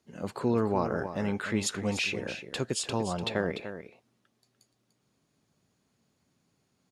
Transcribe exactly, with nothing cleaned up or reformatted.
of cooler water and increased wind shear took its toll on Terry.